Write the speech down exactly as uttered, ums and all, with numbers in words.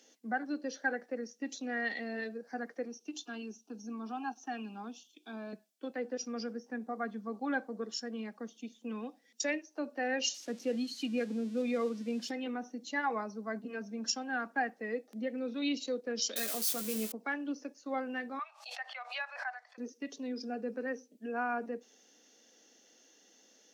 Bardzo też charakterystyczne, charakterystyczna jest wzmożona senność. Tutaj też może występować w ogóle pogorszenie jakości snu. Często też specjaliści diagnozują zwiększenie masy ciała z uwagi na zwiększony apetyt. Diagnozuje się też osłabienie popędu seksualnego i takie objawy charakterystyczne już dla depresji, dla depresji